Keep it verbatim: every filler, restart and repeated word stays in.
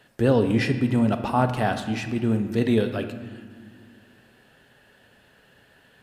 Bill, you should be doing a podcast. You should be doing video. Like,